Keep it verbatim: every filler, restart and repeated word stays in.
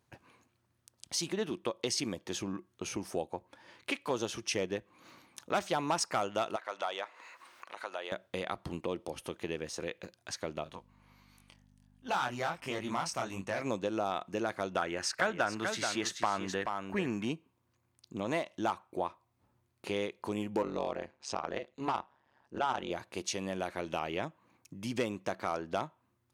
Si chiude tutto e si mette sul, sul fuoco. Che cosa succede? La fiamma scalda la caldaia. La caldaia è appunto il posto che deve essere scaldato. L'aria che è rimasta all'interno della, della caldaia, scaldandosi, scaldandosi si, espande, si espande, quindi non è l'acqua che con il bollore sale, ma l'aria che c'è nella caldaia diventa calda